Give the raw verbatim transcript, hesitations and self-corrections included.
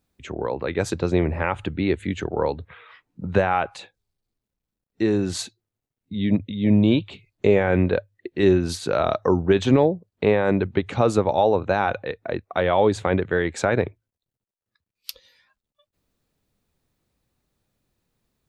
future world. I guess it doesn't even have to be a future world that is un- unique and is uh, original. And because of all of that, I, I, I always find it very exciting.